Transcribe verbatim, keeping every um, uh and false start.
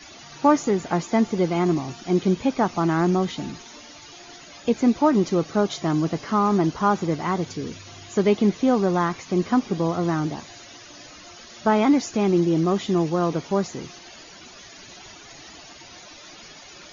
Horses are sensitive animals and can pick up on our emotions. It's important to approach them with a calm and positive attitude, so they can feel relaxed and comfortable around us. By understanding the emotional world of horses,